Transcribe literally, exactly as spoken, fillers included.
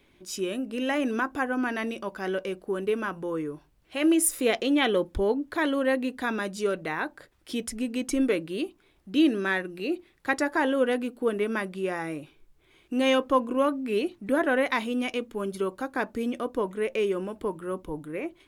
chieng' gi lain maparo mana ni okalo e kuonde maboyo. Hemisphere inyalo pog kaluwore gi kama ji odak, kitgi gi timbegi, din margi, kata kaluwore gi kuonde ma giaye. Ng'eyo pogruokgi dwarore ahinya e puonjruok kaka piny opogre e yo mopogre opogre,